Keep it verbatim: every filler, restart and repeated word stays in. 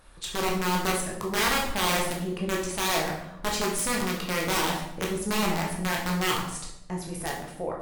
Chillingham was a gladder prize that he could desire, which he had certainly carried off, if his manners had not been lost, as we said before.